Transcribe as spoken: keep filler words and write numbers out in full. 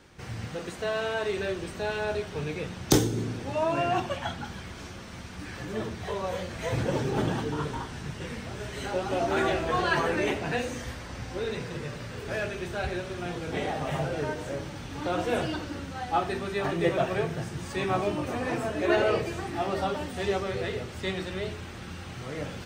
बिस्तारै यसलाई बिस्तारै खोल्ने के अब त्यसपछि अब के गर्नु पर्यो सेम अब अब सब फेरि अब है सेम यसरी